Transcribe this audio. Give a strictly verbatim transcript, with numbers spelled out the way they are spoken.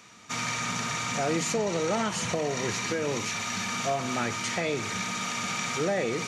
Now you saw the last hole was drilled on my TAG lathe,